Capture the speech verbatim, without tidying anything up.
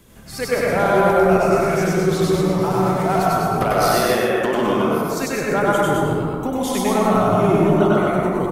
Secretário Prazer, secretário, como senhora Maria,